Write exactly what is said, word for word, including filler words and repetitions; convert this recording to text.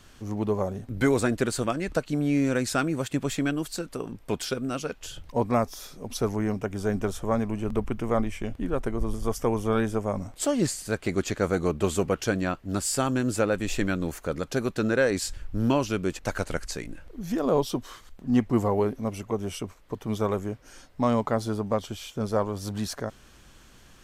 wybudowali. Było zainteresowanie takimi rejsami właśnie po Siemianówce? To potrzebna rzecz? Od lat obserwujemy takie zainteresowanie, ludzie dopytywali się i dlatego to zostało zrealizowane. Co jest takiego ciekawego do zobaczenia na samym zalewie Siemianówka? Dlaczego ten rejs może być tak atrakcyjny? Wiele osób nie pływało na przykład jeszcze po tym zalewie. Mają okazję zobaczyć ten zalew z bliska.